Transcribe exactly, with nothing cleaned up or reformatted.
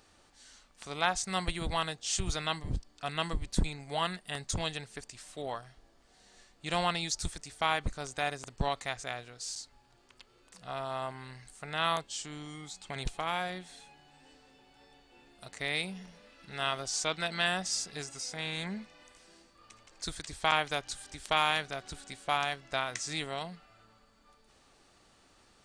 For the last number, you would want to choose a number a number between one and two hundred fifty-four. You don't want to use two fifty-five because that is the broadcast address. Um, for now, choose twenty-five. Okay. Now the subnet mask is the same. two fifty-five dot two fifty-five dot two fifty-five dot zero.